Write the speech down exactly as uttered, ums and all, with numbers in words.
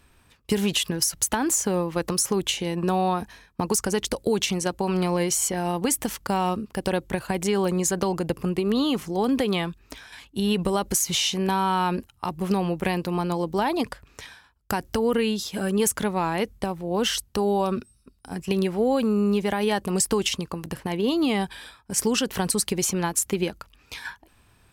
первичную субстанцию в этом случае, но могу сказать, что очень запомнилась выставка, которая проходила незадолго до пандемии в Лондоне и была посвящена обувному бренду Manolo Blahnik, который не скрывает того, что для него невероятным источником вдохновения служит французский восемнадцатый век.